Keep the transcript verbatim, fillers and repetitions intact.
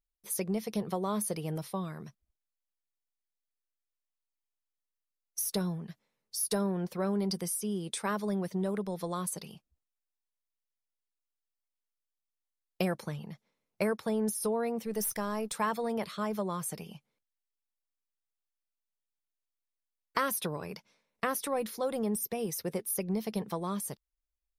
significant velocity in the farm. Stone. Stone thrown into the sea, traveling with notable velocity. Airplane. Airplane soaring through the sky, traveling at high velocity. Asteroid. Asteroid floating in space with its significant velocity.